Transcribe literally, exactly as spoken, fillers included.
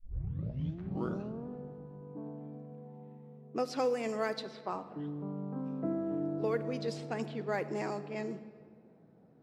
Most holy and righteous Father, Lord, we just thank you right now again